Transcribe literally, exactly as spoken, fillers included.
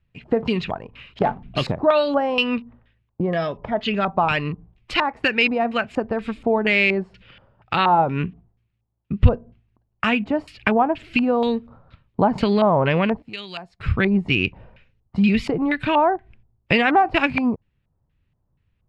fifteen, twenty. Yeah. Okay. Scrolling, you know, catching up on text that maybe I've let sit there for four days. Um, but I just, I want to feel less alone. I want to feel less crazy. Do you sit in your car? And I'm not talking